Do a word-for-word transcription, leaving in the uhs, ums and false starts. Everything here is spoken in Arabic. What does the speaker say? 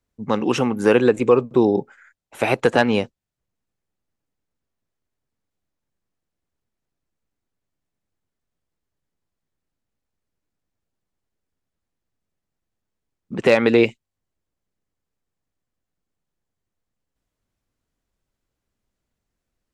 منقوشه موتزاريلا دي برضو في حته تانية. بتعمل ايه؟